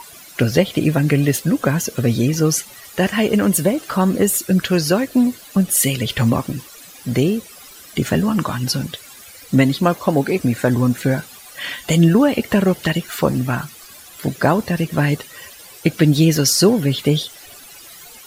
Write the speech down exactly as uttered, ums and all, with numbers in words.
Då säger evangelist Lukas över Jesus, dat hij in uns Welt kommen ist, um zu säugen und selig zu machen. Die, die verloren gegangen sind. Manchmal komm auch ich mich verloren für. Denn lur ich darauf, dat ich gefunden war. Wo gaut dat ich weit, ich bin Jesus so wichtig,